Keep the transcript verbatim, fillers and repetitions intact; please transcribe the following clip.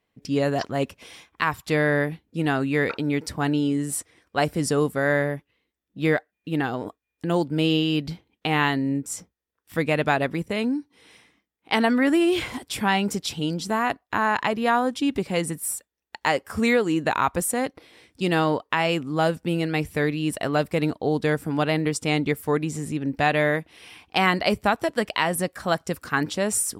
idea that like after, you know, you're in your twenties, life is over, you're, you know, an old maid and forget about everything. And I'm really trying to change that uh, ideology because it's uh, clearly the opposite. You know, I love being in my thirties. I love getting older. From what I understand, your forties is even better. And I thought that like as a collective conscious,